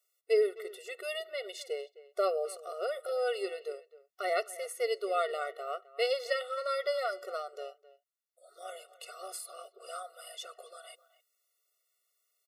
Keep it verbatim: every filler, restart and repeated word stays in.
ve ürkütücü görünmemişti. Davos ağır ağır yürüdü. Ayak sesleri duvarlarda ve ejderhalarda yankılandı. Umarım ki asla uyanmayacak olan